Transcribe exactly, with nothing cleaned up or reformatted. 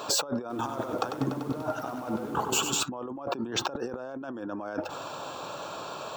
صد آنها را تایید نموده اما در این خصوص معلومات بیشتر ارائه نمی نماید.